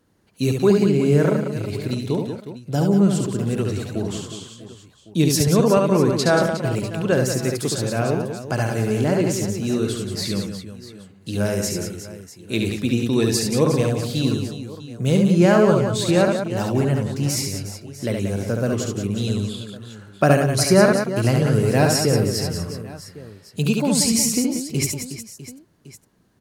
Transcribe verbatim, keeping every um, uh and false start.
Y después de leer el escrito, da uno de sus primeros discursos. Y el Señor va a aprovechar la lectura de ese texto sagrado para revelar el sentido de su misión. Y va a decir: el Espíritu del Señor me ha ungido, me ha enviado a anunciar la buena noticia, la libertad a los oprimidos, para anunciar el año de gracia del Señor. ¿En qué consiste este?